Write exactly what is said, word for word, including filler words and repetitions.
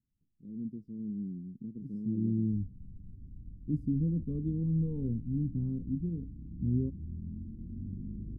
Realmente son unas personas maravillosas. Sí, y sí, sobre todo, digo, cuando uno está, viste, medio